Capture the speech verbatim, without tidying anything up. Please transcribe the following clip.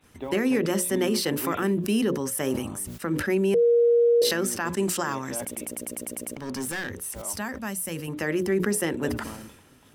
They're your destination for unbeatable savings from premium show-stopping flowers, desserts. Start by saving thirty-three percent with